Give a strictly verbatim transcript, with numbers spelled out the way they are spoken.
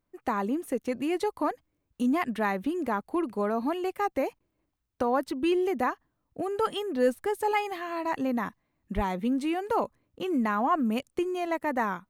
ᱛᱟᱹᱞᱤᱢ ᱥᱮᱪᱮᱫᱤᱭᱟᱹ ᱡᱚᱠᱷᱚᱱ ᱤᱧᱟᱹᱜ ᱰᱨᱟᱭᱵᱷᱤᱝ ᱜᱟᱹᱠᱷᱩᱲ ᱜᱚᱲᱦᱚᱱ ᱞᱮᱠᱟᱛᱮ ᱛᱚᱡᱼᱵᱤᱞ ᱞᱮᱫᱟ ᱩᱱᱫᱚ ᱤᱧ ᱨᱟᱹᱥᱠᱟᱹ ᱥᱟᱞᱟᱜ ᱤᱧ ᱦᱟᱦᱟᱲᱟᱜ ᱞᱮᱱᱟ ᱾ ᱰᱨᱟᱭᱵᱷᱤᱝ ᱡᱤᱭᱚᱱ ᱫᱚ ᱤᱧ ᱱᱟᱣᱟ ᱢᱮᱫ ᱛᱤᱧ ᱧᱮᱞ ᱟᱠᱟᱫᱟ ᱾